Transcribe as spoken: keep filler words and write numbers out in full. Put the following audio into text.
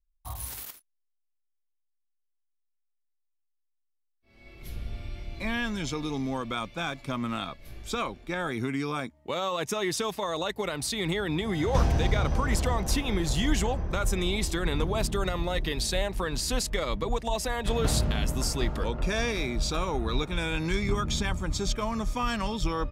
And there's a little more about that coming up. So, Gary, who do you like? Well, I tell you, so far I like what I'm seeing here in New York. They got a pretty strong team as usual. That's in the Eastern. In the Western, I'm liking San Francisco, but with Los Angeles as the sleeper. Okay, so we're looking at a New York-San Francisco in the finals, or